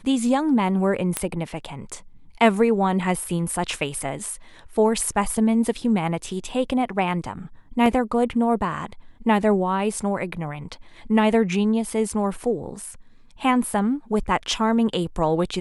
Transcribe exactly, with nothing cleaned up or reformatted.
These young men were insignificant. Everyone has seen such faces, four specimens of humanity taken at random, neither good nor bad, neither wise nor ignorant, neither geniuses nor fools. Handsome, with that charming April which is